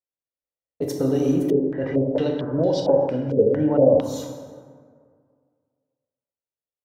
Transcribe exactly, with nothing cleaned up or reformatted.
It's believed that he collected more specimens than anyone else.